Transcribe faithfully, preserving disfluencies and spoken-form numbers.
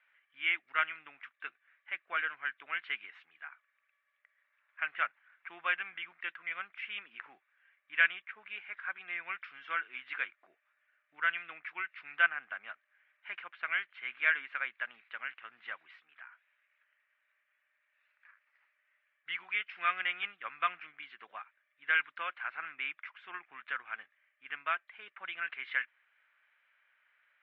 이에 우라늄 농축 등 핵 관련 활동을 제기했습니다. 한편 조 바이든 미국 대통령은 취임 이후 이란이 초기 핵 합의 내용을 준수할 의지가 있고 우라늄 농축을 중단한다면 핵 협상을 재개할 의사가 있다는 입장을 견지하고 있습니다. 미국의 중앙은행인 연방준비제도가 이달부터 자산 매입 축소를 골자로 하는 이른바 테이퍼링을 개시할